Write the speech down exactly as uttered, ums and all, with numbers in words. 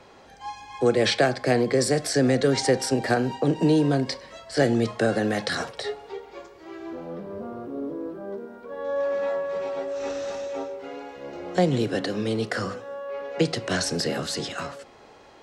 wo der Staat keine Gesetze mehr durchsetzen kann und niemand seinen Mitbürgern mehr traut. Mein lieber Domenico, bitte passen Sie auf sich auf.